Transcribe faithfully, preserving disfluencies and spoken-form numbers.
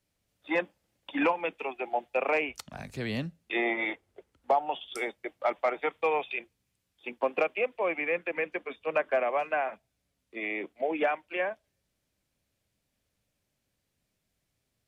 cien kilómetros de Monterrey. Ah, qué bien. Eh, vamos, este, al parecer todos sin, sin contratiempo. Evidentemente, pues es una caravana eh, muy amplia.